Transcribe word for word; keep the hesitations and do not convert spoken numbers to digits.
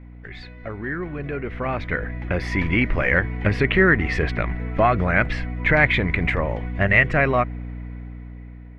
a rear window defroster, a C D player, a security system, fog lamps, traction control, an anti-lock